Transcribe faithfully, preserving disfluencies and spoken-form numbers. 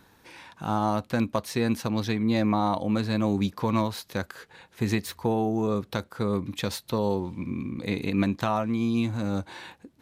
A ten pacient samozřejmě má omezenou výkonnost, jak fyzickou, tak často i, i mentální.